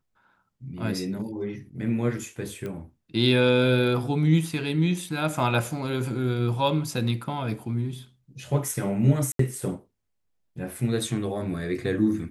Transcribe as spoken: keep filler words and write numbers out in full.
Ouais, Mais non, c'est- oui, même moi, je suis pas sûr. Et euh, Romulus et Rémus, là, enfin, la fond, euh, euh, Rome, ça naît quand avec Romulus? Je crois que c'est en moins sept cents, la fondation de Rome, ouais, avec la Louve.